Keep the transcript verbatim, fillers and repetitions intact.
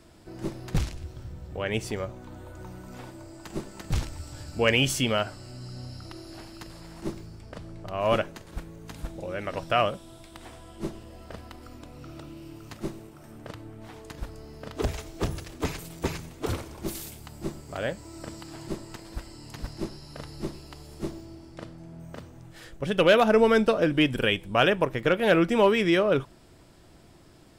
Buenísima. Buenísima. Ahora. Joder, me ha costado, ¿eh? Vale. Por cierto, voy a bajar un momento el bitrate, ¿vale? Porque creo que en el último vídeo el...